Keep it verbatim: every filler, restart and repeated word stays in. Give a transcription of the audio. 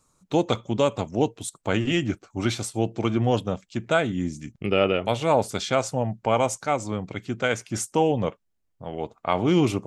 кто-то куда-то в отпуск поедет, уже сейчас вот вроде можно в Китай ездить. Да-да. Пожалуйста, сейчас вам порассказываем про китайский стоунер, вот, а вы уже